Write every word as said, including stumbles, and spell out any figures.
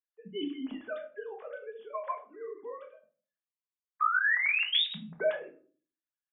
Deli zaten o kadar mesela bakmıyorum orada. Ben